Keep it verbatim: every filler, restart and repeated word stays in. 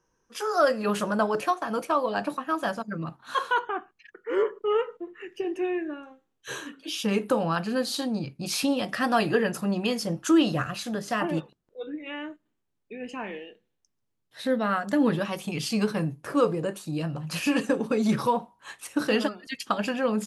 这有什么呢？我跳伞都跳过了，这滑翔伞算什么？真对了。这谁懂啊？真的是你，你亲眼看到一个人从你面前坠崖式的下跌，哎呦，我的天，有点吓人。是吧？但我觉得还挺是一个很特别的体验吧，就是我以后就很少嗯。去尝试这种